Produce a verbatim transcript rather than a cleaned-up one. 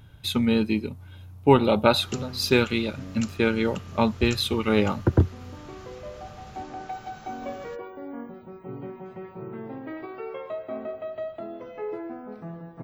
Su medido por la báscula sería inferior al peso real.